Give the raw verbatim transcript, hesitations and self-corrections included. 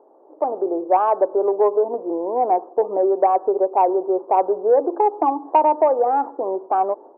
disponibilizada pelo governo de Minas por meio da Secretaria de Estado de Educação para apoiar quem está no